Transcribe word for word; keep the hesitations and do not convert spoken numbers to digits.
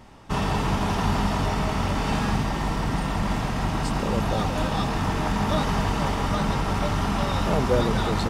Está botado. Ah, velho,